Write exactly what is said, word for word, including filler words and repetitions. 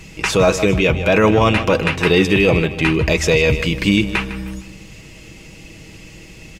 So that's going to be a better one, but in today's video I'm going to do X A M P P.